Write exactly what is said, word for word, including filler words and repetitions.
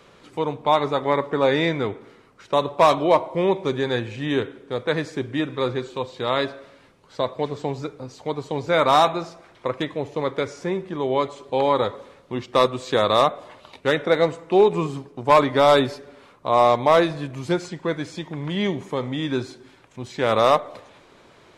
foram pagas agora pela Enel. O Estado pagou a conta de energia, tenho até recebido pelas redes sociais. Essa conta são, as contas são zeradas para quem consome até cem quilowatt-hora no estado do Ceará. Já entregamos todos os Vale Gás a mais de duzentas e cinquenta e cinco mil famílias no Ceará.